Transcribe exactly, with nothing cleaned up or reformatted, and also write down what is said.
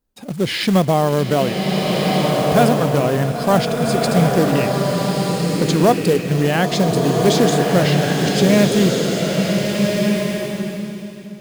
of the Shimabara Rebellion. The Peasant Rebellion crushed in sixteen thirty-eight, which erupted in reaction to the vicious suppression of Christianity